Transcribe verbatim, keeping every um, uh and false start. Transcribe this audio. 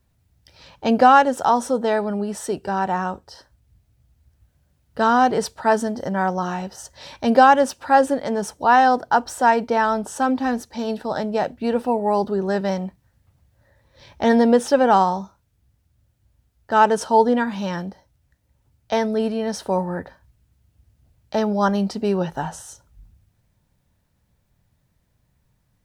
And God is also there when we seek God out. God is present in our lives, and God is present in this wild, upside down, sometimes painful, and yet beautiful world we live in. And in the midst of it all, God is holding our hand and leading us forward and wanting to be with us.